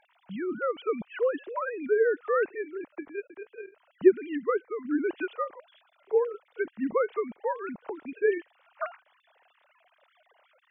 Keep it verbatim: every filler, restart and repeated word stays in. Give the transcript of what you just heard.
You have some choice wine there, Guardian. Giving you by some religious house, or sent you by some foreign potentate.